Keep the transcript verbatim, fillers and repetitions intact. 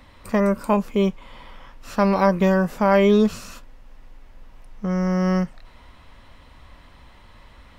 can copy some other files. Mm.